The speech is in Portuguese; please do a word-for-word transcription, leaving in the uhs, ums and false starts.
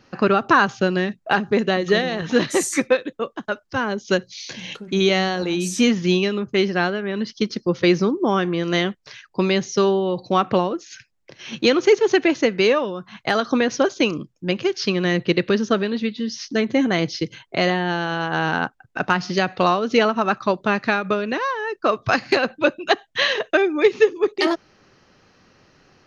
A coroa passa, né? A A verdade é coroa essa, passa. a coroa passa. A E coroa a passa. Ladyzinha não fez nada menos que, tipo, fez um nome, né? Começou com aplauso. E eu não sei se você percebeu, ela começou assim, bem quietinho, né? Porque depois eu só vi nos vídeos da internet. Era a parte de aplauso e ela falava Copacabana, Copacabana. Foi muito bonito. Ela